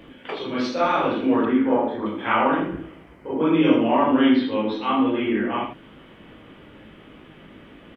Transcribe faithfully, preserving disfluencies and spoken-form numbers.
So my style is more default to empowering, but when the alarm rings, folks, I'm the leader. I'm